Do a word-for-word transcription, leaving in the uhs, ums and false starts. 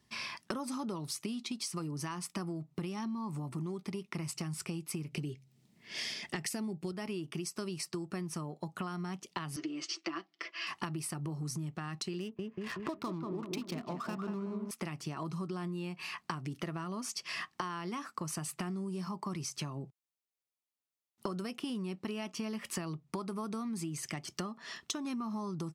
Rozhodol vstýčiť svoju zástavu priamo vo vnútri kresťanskej cirkvi. Ak sa mu podarí Kristových stúpencov oklamať a zviesť tak, aby sa Bohu znepáčili, potom určite ochabnú, stratia odhodlanie a vytrvalosť a ľahko sa stanú jeho korisťou. Odveký nepriateľ chcel podvodom získať to, čo nemohol do